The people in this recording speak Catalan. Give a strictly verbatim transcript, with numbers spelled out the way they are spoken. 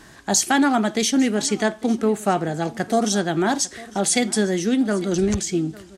Es fan a la mateixa Universitat Pompeu Fabra del catorze de març al setze de juny del dos mil cinc.